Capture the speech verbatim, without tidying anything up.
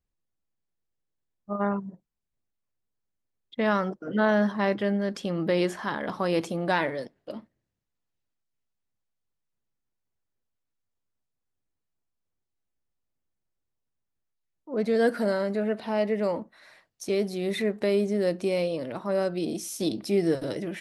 哇，这样子，那还真的挺悲惨，然后也挺感人的。我觉得可能就是拍这种结局是悲剧的电影，然后要比喜剧的，就是